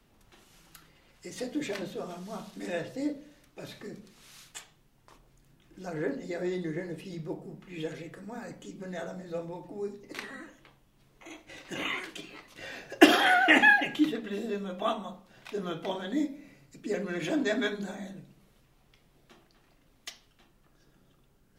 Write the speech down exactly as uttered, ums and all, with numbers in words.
Et cette chanson à moi m'est restée parce que la jeune, il y avait une jeune fille beaucoup plus âgée que moi qui venait à la maison beaucoup qui se plaisait de me prendre, de me promener, et puis elle me le chantait en même temps elle.